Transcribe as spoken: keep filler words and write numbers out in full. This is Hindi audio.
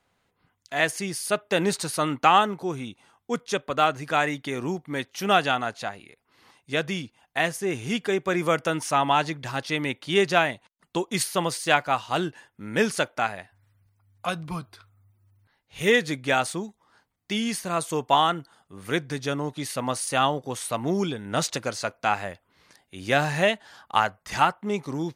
ऐसी सत्यनिष्ठ संतान को ही उच्च पदाधिकारी के रूप में चुना जाना चाहिए। यदि ऐसे ही कई परिवर्तन सामाजिक ढांचे में किए जाएं, तो इस समस्या का हल मिल सकता है। अद्भुत। हे जिज्ञासु, तीसरा सोपान वृद्ध जनों की समस्याओं को समूल नष्ट कर सकता है। यह है आध्यात्मिक रूप